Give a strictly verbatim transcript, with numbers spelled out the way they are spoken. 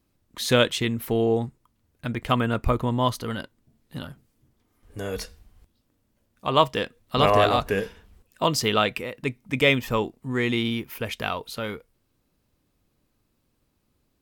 searching for and becoming a Pokemon master in it, you know. Nerd. I loved it. I loved no, it. I loved I, it. Honestly, like the the game felt really fleshed out. So